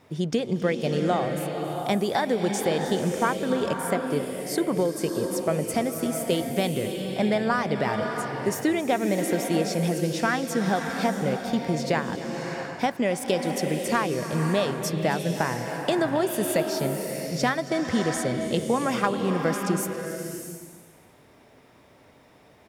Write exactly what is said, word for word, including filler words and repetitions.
he didn't break any laws, and the other which said he improperly accepted Super Bowl tickets from a Tennessee state vendor and then lied about it. The Student Government Association has been trying to help Hefner keep his job. Hefner is scheduled to retire in May two thousand five. In the Voices section, Jonathan Peterson, a former Howard University student,